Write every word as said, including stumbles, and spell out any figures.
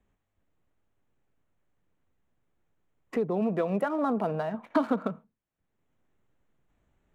그 너무 명장만 봤나요?